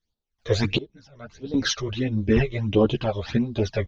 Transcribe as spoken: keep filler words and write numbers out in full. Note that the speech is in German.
Das Ergebnis einer Zwillingsstudie in Belgien deutet darauf hin, dass der